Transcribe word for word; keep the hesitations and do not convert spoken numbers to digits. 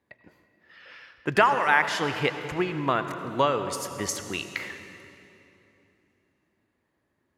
The dollar actually hit three-month lows this week.